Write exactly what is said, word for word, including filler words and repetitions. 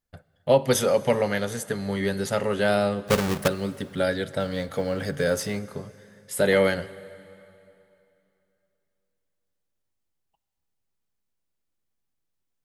O pues o por lo menos esté muy bien desarrollado, permita el multiplayer también como el G T A cinco. Estaría bueno.